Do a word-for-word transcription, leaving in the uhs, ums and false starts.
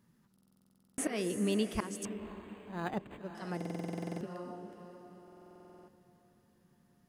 Say mini cast uh, episode sama